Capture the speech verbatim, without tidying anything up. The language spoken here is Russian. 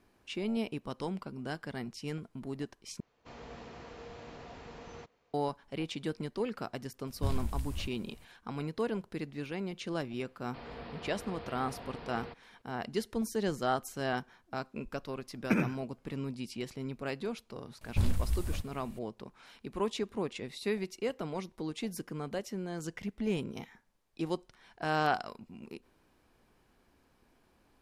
учения и потом, когда карантин будет снят. Речь идет не только о дистанционном обучении, а мониторинг передвижения человека, частного транспорта, диспансеризация, которой тебя там могут принудить, если не пройдешь, то, скажем, не поступишь на работу и прочее, прочее. Все ведь это может получить законодательное закрепление. И вот